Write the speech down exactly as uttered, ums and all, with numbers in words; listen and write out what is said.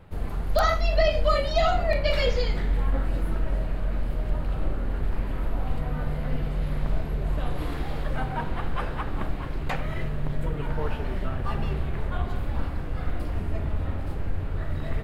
Fluffy Baseball Yogurt Division! The portion is nice.